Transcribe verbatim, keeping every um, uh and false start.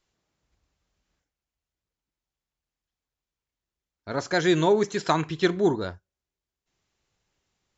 Расскажи новости Санкт-Петербурга.